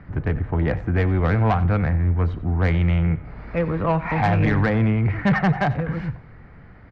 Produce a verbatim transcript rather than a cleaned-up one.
The day before yesterday we were in London and it was raining. It was awful. Heavy here. raining. It was